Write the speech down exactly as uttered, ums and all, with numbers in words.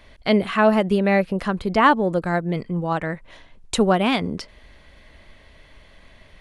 And how had the American come to dabble the garment in water? To what end?